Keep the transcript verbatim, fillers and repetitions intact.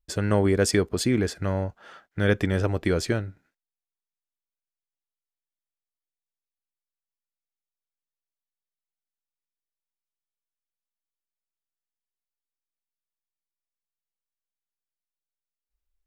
eso no hubiera sido posible, eso no, no hubiera tenido esa motivación.